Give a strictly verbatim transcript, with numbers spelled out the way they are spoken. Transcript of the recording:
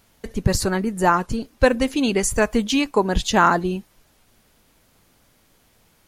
personalizzati per definire strategie commerciali.